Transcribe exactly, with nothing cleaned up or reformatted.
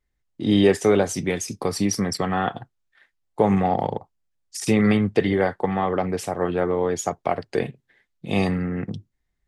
Y esto de la ciberpsicosis me suena como, sí me intriga cómo habrán desarrollado esa parte en